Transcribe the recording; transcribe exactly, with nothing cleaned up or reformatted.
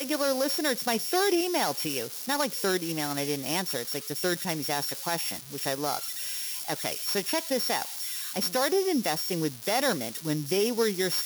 regular listener. It's my third email to you. Not like third email and I didn't answer. It's like the third time he's asked a question, which I love. Okay, so check this out. I started investing with Betterment when they were your